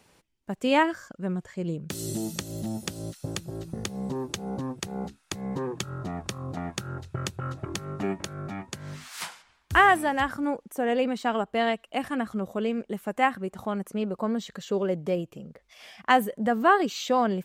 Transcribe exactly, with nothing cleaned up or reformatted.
פתיח ומתחילים. אז אנחנו צוללים ישר לפרק, איך אנחנו יכולים לפתח ביטחון עצמי בכל מה שקשור לדייטינג. אז דבר ראשון,